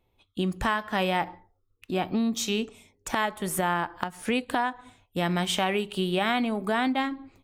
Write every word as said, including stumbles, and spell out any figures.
mpaka ya, ya nchi tatu za Afrika ya Mashariki, yaani Uganda,